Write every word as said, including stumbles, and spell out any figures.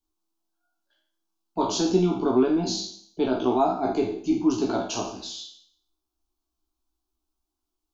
Potser teniu problemes per a trobar aquest tipus de carxofes.